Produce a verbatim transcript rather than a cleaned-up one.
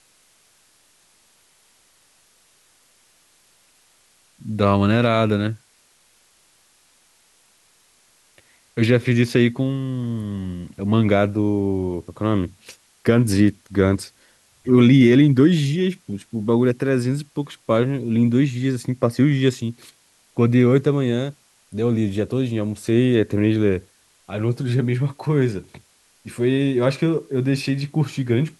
Dá uma maneirada, né? Eu já fiz isso aí com o mangá do. Qual é o nome? Gantz, It, Gantz. Eu li ele em dois dias, pô. Tipo, o bagulho é trezentas e poucas páginas. Eu li em dois dias, assim, passei o dia assim. Acordei oito da manhã, daí eu li o dia todinho, almocei, aí terminei de ler. Aí no outro dia a mesma coisa. E foi. Eu acho que eu, eu deixei de curtir grande